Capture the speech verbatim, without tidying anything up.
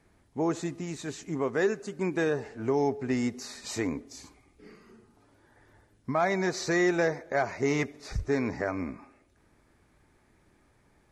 wo sie dieses überwältigende Loblied singt. Meine Seele erhebt den Herrn.